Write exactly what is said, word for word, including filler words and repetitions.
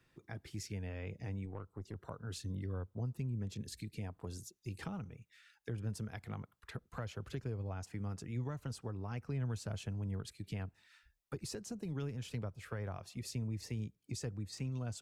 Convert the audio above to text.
at P C N A and you work with your partners in Europe, one thing you mentioned at S K U Camp was the economy. There's been some economic t- pressure, particularly over the last few months. You referenced we're likely in a recession when you were at S K U Camp, but you said something really interesting about the trade-offs. You've seen, we've seen, you said we've seen less